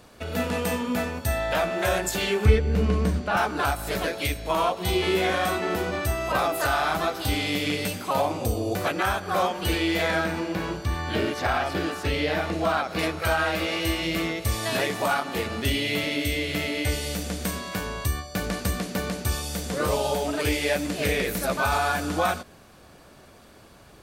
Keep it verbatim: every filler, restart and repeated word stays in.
ดำเนินชีวิตตามหลักเศรษฐกิจพอเพียงความสามัคคีของหมู่คณะพร้อมเพรียงหรือชาชื่อเสียงว่าเพียงไกลในความเห็นดีโรงเรียนเทศบาลวัด